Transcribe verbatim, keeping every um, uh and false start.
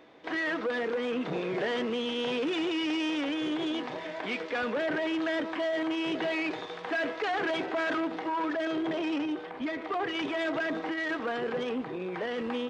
இக்கவரை நற்கனிகள் சர்க்கரை பருப்புடனை எப்பொழியவற்று வரை இளநீ